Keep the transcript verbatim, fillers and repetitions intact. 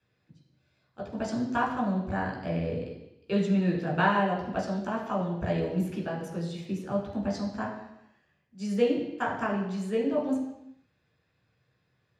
Autocompaixão não tá falando pra, eh, eu diminuir o trabalho, autocompaixão não tá falando pra eu me esquivar das coisas difíceis, autocompaixão tá dizen tá tá ali dizendo algumas